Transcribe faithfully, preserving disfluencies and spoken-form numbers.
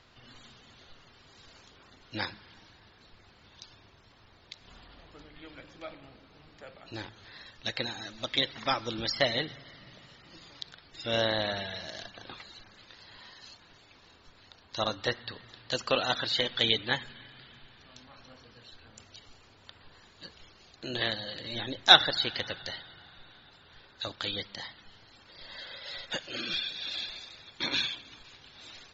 نعم نعم. لكن بقيت بعض المسائل فترددت. تذكر آخر شيء قيدناه يعني آخر شيء كتبته أو قيدته.